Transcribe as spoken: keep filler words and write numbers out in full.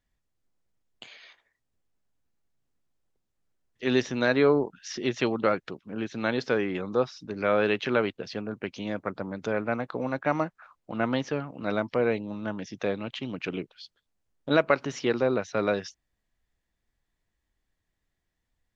El escenario, sí, el segundo acto. El escenario está dividido en dos. Del lado derecho, la habitación del pequeño departamento de Aldana con una cama, una mesa, una lámpara en una mesita de noche y muchos libros. En la parte izquierda, la sala de...